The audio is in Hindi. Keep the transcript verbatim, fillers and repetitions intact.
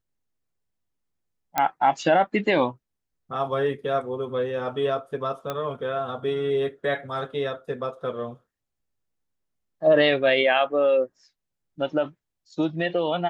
आ, आप शराब पीते हो? हाँ भाई, क्या बोलूं भाई, अभी आपसे बात कर रहा हूँ क्या, अभी एक पैक मार के आपसे बात कर रहा हूँ। अरे भाई आप अ, मतलब सूद में तो हो ना?